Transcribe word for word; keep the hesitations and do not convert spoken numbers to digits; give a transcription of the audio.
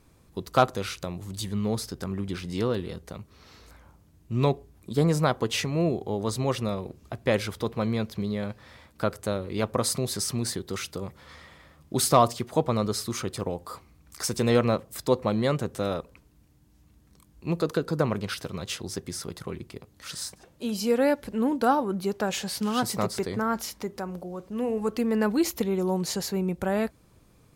Вот как-то же там в девяностые там люди же делали это. Но я не знаю почему, возможно, опять же, в тот момент меня как-то, я проснулся с мыслью, то, что устал от хип-хопа, надо слушать рок. Кстати, наверное, в тот момент это... Ну, когда Моргенштерн начал записывать ролики? Изи-рэп, ну да, вот где-то шестнадцатый-пятнадцатый там год. Ну, вот именно выстрелил он со своими проектами.